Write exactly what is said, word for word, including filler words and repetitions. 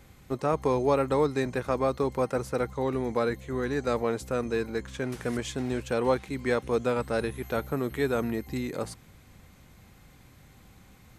نو تا په غوره ډول د انتخاباتو په ترسره کولو مبارکي ویلې. د افغانستان د الیکشن کمیشن یو چارواکي بیا په دغه تاریخي ټاکنو کې د امنیتي